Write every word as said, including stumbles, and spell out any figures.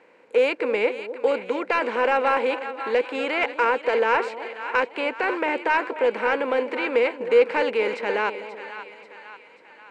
एक में ओ दूटा धारावाहिक लकीरें आ तलाश आ केतन मेहताक प्रधानमंत्री में देखल गेल छला।